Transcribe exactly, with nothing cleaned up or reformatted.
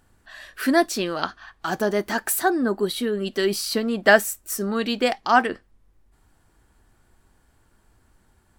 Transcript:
船賃は後でたくさんのご祝儀と一緒に出すつもりである。